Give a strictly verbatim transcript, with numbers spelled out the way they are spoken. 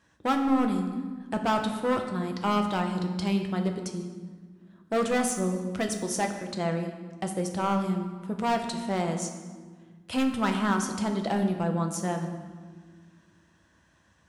One morning, about a fortnight after I had obtained my liberty, old Russell, principal secretary, as they style him, for private affairs, came to my house attended only by one servant.